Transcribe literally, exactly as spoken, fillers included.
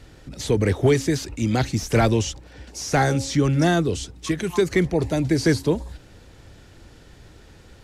sobre jueces y magistrados sancionados. Cheque usted qué importante es esto.